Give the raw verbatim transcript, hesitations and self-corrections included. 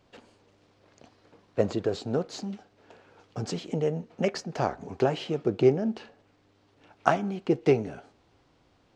wenn Sie das nutzen und sich in den nächsten Tagen und gleich hier beginnend einige Dinge